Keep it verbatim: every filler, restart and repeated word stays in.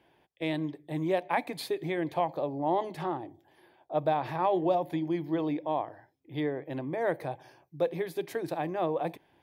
And, and yet I could sit here and talk a long time about how wealthy we really are here in America. But here's the truth. I know I